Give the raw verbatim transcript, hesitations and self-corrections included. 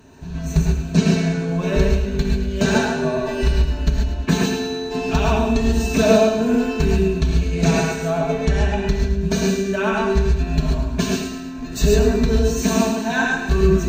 Till the sun happens.